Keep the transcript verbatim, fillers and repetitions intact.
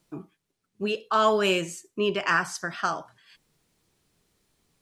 We always need to ask for help.